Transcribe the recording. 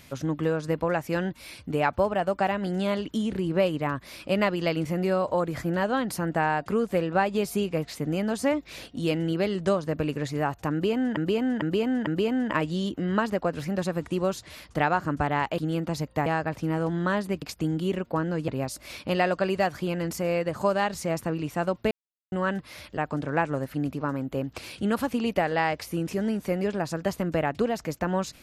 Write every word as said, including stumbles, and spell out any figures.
los núcleos de población de Apóbrado, Caramiñal y Ribeira. En Ávila, el incendio originado en Santa Cruz del Valle sigue extendiéndose y en nivel dos de peligrosidad. También, bien, bien, bien, allí más de cuatrocientos efectivos trabajan para quinientas hectáreas. Ha calcinado más de extinguir cuando ya. En la localidad jienense de Jódar se ha estabilizado, pero continúan a controlarlo definitivamente. Y no facilita la extinción de incendios las altas temperaturas que estamos